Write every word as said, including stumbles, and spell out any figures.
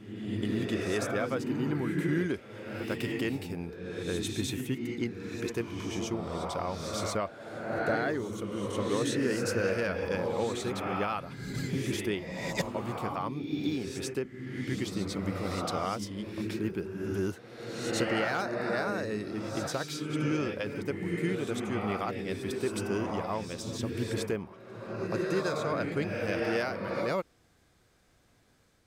En lille G P S, det er faktisk en lille molekyle, der kan genkende øh, specifikt ind i bestemte positioner i vores arv. Altså, så der er jo, som, som du også siger, indslaget her, øh, over seks milliarder byggesten, og vi kan ramme en bestemt byggesten, som vi kunne have interesse i og klippe ved. Så det er, det er en saks styret af et bestemt molekyle, der styrer den i retning af et bestemt sted i arvemassen, som vi bestemmer. Og det, der så er pointen her, det er, at man kan lave